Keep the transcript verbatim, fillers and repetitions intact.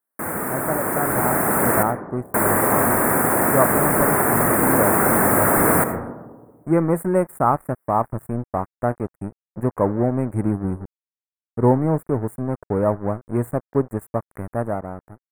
ایسا لگتا تھا کہ رات کوئی جو اپنے یہ مثل ایک صاف شفاف حسین پاختہ کے تھی جو کووں میں گھری ہوئی ہو۔ رومیو اس کے حسن میں کھویا ہوا یہ سب کچھ جس وقت کہتا جا رہا تھا